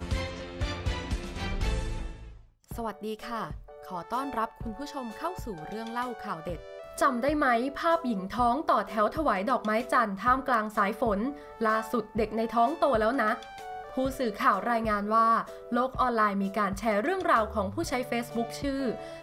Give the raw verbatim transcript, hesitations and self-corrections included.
สวัสดีค่ะขอต้อนรับคุณผู้ชมเข้าสู่เรื่องเล่าข่าวเด็ดจำได้ไหมภาพหญิงท้องต่อแถวถวายดอกไม้จันทร์ท่ามกลางสายฝนล่าสุดเด็กในท้องโตแล้วนะผู้สื่อข่าวรายงานว่าโลกออนไลน์มีการแชร์เรื่องราวของผู้ใช้ Facebook ชื่อ